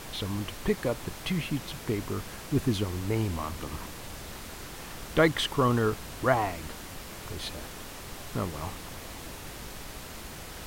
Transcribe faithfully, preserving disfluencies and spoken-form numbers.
someone to pick up the two sheets of paper with his own name on them. Dykes Kroner Rag, they said. Oh well.